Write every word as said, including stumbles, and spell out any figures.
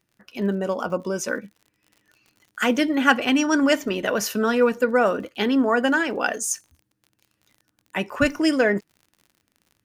in the middle of a blizzard. I didn't have anyone with me that was familiar with the road any more than I was. I quickly learned